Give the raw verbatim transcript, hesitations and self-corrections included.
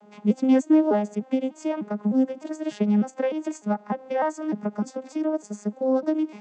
Ведь местные власти перед тем, как выдать разрешение на строительство, обязаны проконсультироваться с экологами